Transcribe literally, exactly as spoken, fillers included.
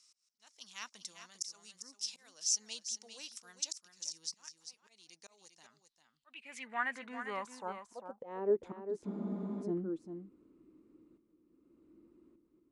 Nothing happened to him, and so he grew careless and made people wait for him just because he was not quite ready to go with them. Or because he wanted to do this, or look at that, or talk to someone in person.